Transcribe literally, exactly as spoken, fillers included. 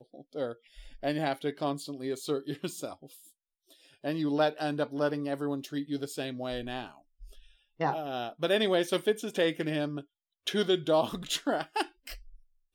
older and have to constantly assert yourself. And you let end up letting everyone treat you the same way now. Yeah. Uh, but anyway, so Fitz has taken him to the dog track.